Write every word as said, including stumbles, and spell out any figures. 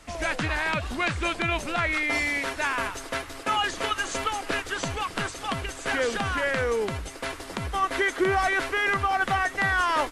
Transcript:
Stretching out, whistles and flying. Noise for the stop and disrupt this fucking session. Chill, chill. Monkey Crew, how you feeling right about now?